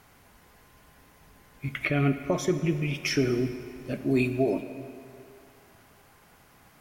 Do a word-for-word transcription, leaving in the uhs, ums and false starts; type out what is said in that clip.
It can't possibly be true that we won.